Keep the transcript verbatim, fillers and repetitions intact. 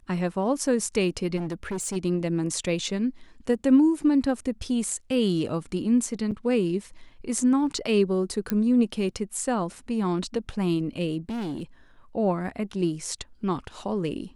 I have also stated in the preceding demonstration that the movement of the piece A of the incident wave is not able to communicate itself beyond the plane A B, or at least not wholly.